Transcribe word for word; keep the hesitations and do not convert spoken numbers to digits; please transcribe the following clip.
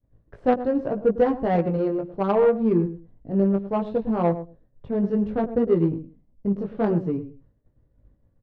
Acceptance of the death agony in the flower of youth and in the flush of health turns intrepidity into frenzy.